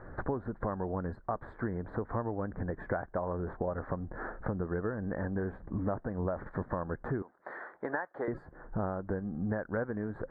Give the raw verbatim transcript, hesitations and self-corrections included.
Suppose that farmer one is upstream, so farmer one can extract all of this water from, from the river, and, and there's nothing left for farmer two. In that case, uh, the net revenues